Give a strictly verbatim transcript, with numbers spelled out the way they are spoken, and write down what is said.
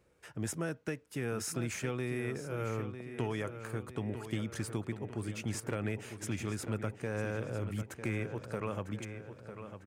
My jsme teď slyšeli to, jak k tomu chtějí přistoupit opoziční strany. Slyšeli jsme také výtky od Karla Havlíčka.